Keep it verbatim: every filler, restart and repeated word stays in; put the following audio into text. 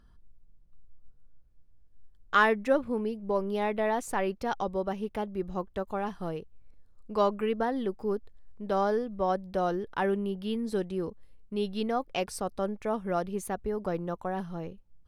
আৰ্দ্ৰভূমিক বঙিয়াৰ দ্বাৰা চাৰিটা অৱবাহিকাত বিভক্ত কৰা হয়, গগ্ৰিবাল লোকুট, দল, বড দল আৰু নিগিন যদিও নিগিনক এক স্বতন্ত্ৰ হ্ৰদ হিচাপেও গণ্য কৰা হয়।